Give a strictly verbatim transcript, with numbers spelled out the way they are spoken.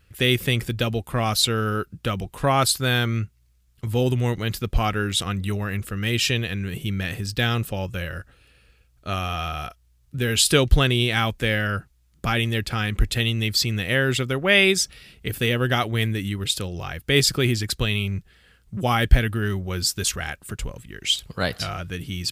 They think the double-crosser double-crossed them. Voldemort went to the Potters on your information, and he met his downfall there. Uh, there's still plenty out there biding their time, pretending they've seen the errors of their ways if they ever got wind that you were still alive. Basically, he's explaining why Pettigrew was this rat for twelve years. Right. Uh, that he's